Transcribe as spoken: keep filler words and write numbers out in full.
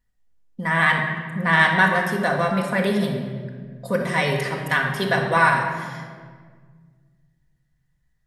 นานนานมากแล้วที่แบบว่าไม่ค่อยได้เห็นคนไทยทำหนังที่แบบว่า